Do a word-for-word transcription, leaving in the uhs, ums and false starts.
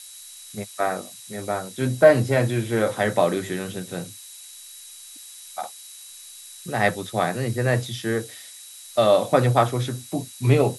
明白了，明白了。就但你现在就是还是保留学生身份。啊，那还不错啊。那你现在其实，呃，换句话说是不没有